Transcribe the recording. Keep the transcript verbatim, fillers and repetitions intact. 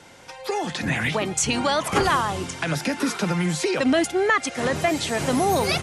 Extraordinary. When two worlds collide. I must get this to the museum. The most magical adventure of them all.